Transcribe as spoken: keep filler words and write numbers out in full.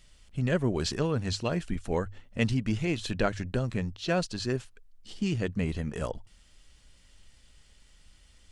He never was ill in his life before, and he behaves to Doctor Duncan just as if he had made him ill.